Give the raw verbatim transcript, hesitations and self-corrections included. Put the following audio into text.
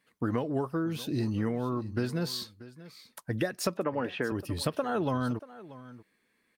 remote workers remote in your in business, your business, I got something I want to share with you. Something I learned